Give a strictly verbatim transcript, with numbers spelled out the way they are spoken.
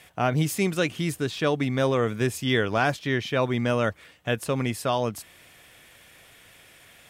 Um, he seems like he's the Shelby Miller of this year. Last year, Shelby Miller had so many solids.